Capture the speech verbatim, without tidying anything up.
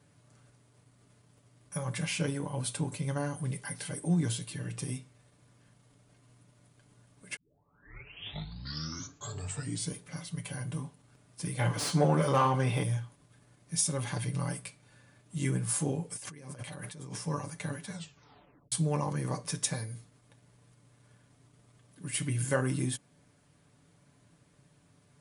And I'll just show you what I was talking about when you activate all your security. Which and I'll show you the plasma candle. So you can have a small little army here instead of having like you and four, three other characters or four other characters. A small army of up to ten, which would be very useful.